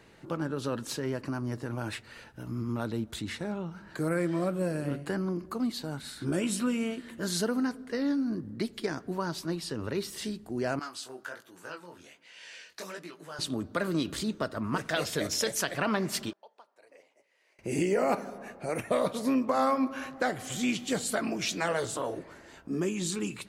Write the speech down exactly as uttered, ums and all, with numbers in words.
Pane dozorce, jak na mě ten váš mladý přišel? Korej mladý? Ten komisař. Mejzlík? Zrovna ten. Dyk, já u vás nejsem v rejstříku, já mám svou kartu ve Lvově. Tohle byl u vás můj první případ a makal jsem se sakramentsky. Jo, Rosenbaum, tak příště se už nalezou. Mejzlík